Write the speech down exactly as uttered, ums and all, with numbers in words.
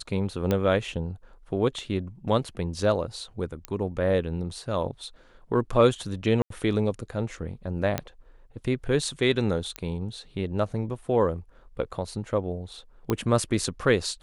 schemes of innovation, for which he had once been zealous, whether good or bad in themselves, were opposed to the general feeling of the country, and that, if he persevered in those schemes, he had nothing before him but constant troubles, which must be suppressed